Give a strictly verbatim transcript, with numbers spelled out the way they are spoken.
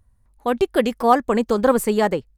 அடிக்கடி கால் பண்ணி தொந்தரவு செய்யாதே.